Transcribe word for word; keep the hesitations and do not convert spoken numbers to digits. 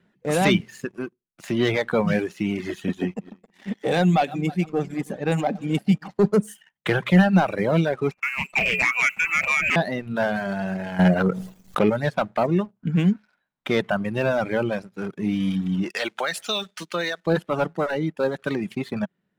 Eran, sí, sí, sí llegué a comer, sí, sí, sí, sí. Eran magníficos, Lisa, eran magníficos. Creo que eran Arreola, justo en la colonia San Pablo, uh-huh. que también eran Arreolas. Y el puesto, tú todavía puedes pasar por ahí, todavía está el edificio, ¿no?